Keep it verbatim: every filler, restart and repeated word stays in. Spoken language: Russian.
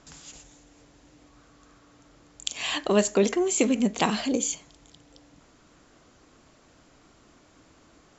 во сколько мы сегодня трахались